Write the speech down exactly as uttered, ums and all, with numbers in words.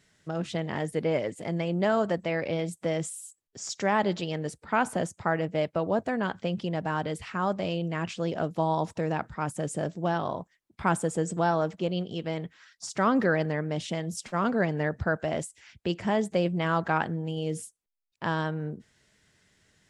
motion as it is. And they know that there is this strategy and this process part of it, but what they're not thinking about is how they naturally evolve through that process of well, process as well of getting even stronger in their mission, stronger in their purpose, because they've now gotten these, um,